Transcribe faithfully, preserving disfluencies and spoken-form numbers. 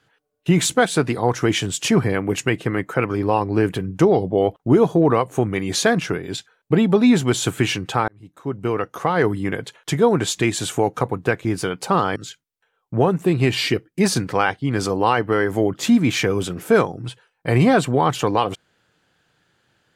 He expects that the alterations to him, which make him incredibly long-lived and durable, will hold up for many centuries, but he believes with sufficient time he could build a cryo unit to go into stasis for a couple decades at a time. One thing his ship isn't lacking is a library of old T V shows and films, and he has watched a lot of